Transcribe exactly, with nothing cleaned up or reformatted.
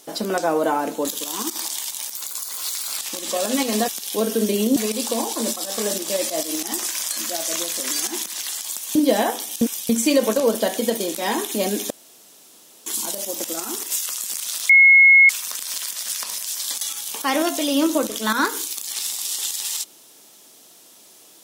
பச்சை மிளகாய் ஒரு ஆறு போட்டுக்கலாம். இது குழந்தைங்க இருந்தால் ஒரு துண்டு இஞ்சி வெடிக்கும், கொஞ்சம் பக்கத்தில் நிற்க வைக்காதீங்க, ஜாக்கிரதையாக சொல்லுங்க. இஞ்சை மிக்சியில் போட்டு ஒரு தட்டி தட்டியிருக்கேன், என் அதை போட்டுக்கலாம். கருவேப்பிலையும் போட்டுக்கலாம்.